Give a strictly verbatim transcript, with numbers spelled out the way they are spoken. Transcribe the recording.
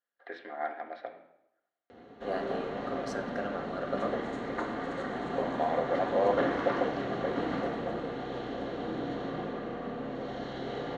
تسمع عنها مثلا؟ يعني ممكن مثلا نتكلم عن المهرجانات. المهرجانات اه الفترة دي